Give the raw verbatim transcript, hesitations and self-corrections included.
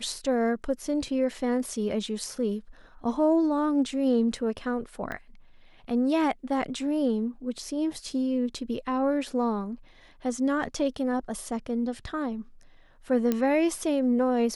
stir puts into your fancy as you sleep a whole long dream to account for it. And yet that dream, which seems to you to be hours long, has not taken up a second of time. For the very same noise